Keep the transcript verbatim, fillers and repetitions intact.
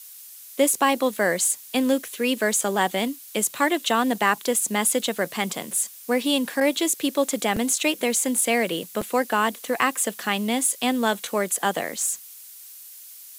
This Bible verse, in Luke three verse eleven, is part of John the Baptist's message of repentance, where he encourages people to demonstrate their sincerity before God through acts of kindness and love towards others.